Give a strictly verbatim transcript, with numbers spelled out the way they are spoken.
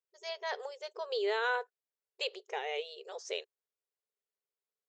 Pues de ga muy de comida típica de ahí, no sé.